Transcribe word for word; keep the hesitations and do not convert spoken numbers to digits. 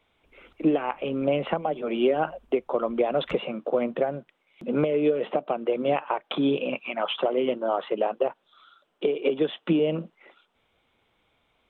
La inmensa mayoría de colombianos que se encuentran en medio de esta pandemia aquí en, en Australia y en Nueva Zelanda, eh, ellos piden